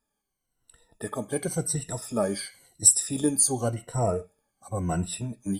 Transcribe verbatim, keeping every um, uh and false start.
Der komplette Verzicht auf Fleisch ist vielen zu radikal, aber manchen nicht.